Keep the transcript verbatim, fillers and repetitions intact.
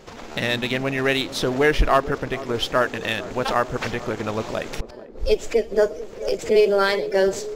And again, when you're ready, so where should our perpendicular start and end? What's our perpendicular going to look like? It's, go the, it's going to be the line that goes